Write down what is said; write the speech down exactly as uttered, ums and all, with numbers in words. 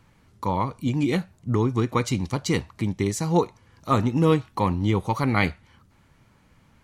có ý nghĩa đối với quá trình phát triển kinh tế xã hội ở những nơi còn nhiều khó khăn này.